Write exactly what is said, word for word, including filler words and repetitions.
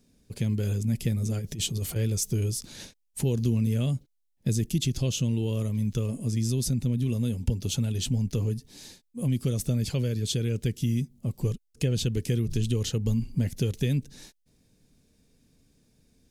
emberhez, ne kelljen az í té-s, az a fejlesztőhöz fordulnia. Ez egy kicsit hasonló arra, mint az izzó. Szerintem a Gyula nagyon pontosan el is mondta, hogy amikor aztán egy haverja cserélte ki, akkor kevesebbe került és gyorsabban megtörtént.